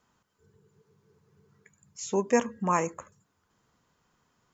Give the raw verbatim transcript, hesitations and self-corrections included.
супер майк